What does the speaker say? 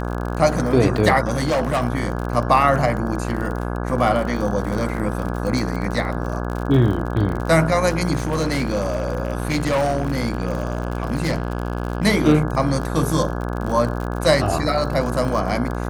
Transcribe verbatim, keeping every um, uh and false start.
它可能这个价格它要不上去，它八十泰铢，其实说白了，这个我觉得是很合理的一个价格。嗯嗯。但是刚才给你说的那个黑椒那个螃蟹，那个是他们的特色。嗯、我在其他的泰国餐馆还没